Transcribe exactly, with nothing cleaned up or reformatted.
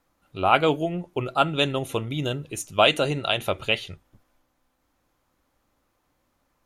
Lagerung und Anwendung von Minen ist weiterhin ein Verbrechen.